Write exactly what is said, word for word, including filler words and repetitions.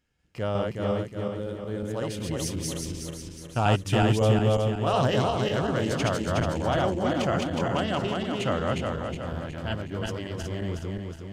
Uh, uh, uh, inflation tied to, uh, uh, well, hey, hey, everybody's charged. Why are we charged? Why are we charged? Why are we charged?